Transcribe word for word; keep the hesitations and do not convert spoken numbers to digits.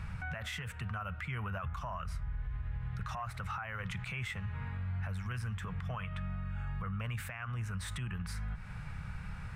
That shift did not appear without cause. The cost of higher education has risen to a point where many families and students